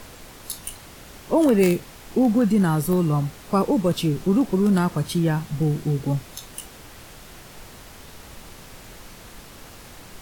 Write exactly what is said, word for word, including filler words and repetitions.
O nwere ugwu dị n'azụ ụlọ m. Kwa ụbọchị urukwuru na-akwachi ya bụ ugwu.